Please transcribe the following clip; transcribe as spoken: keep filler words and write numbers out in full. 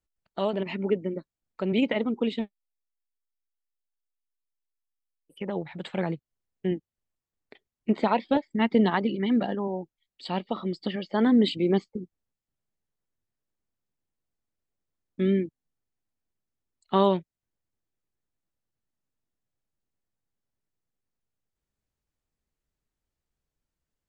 اه، ده انا بحبه جدا ده. كان بيجي تقريبا كل شويه كده، وبحب اتفرج عليه. مم. انت عارفه، سمعت ان عادل امام بقاله مش عارفه خمستاشر سنه مش بيمثل. امم. اه.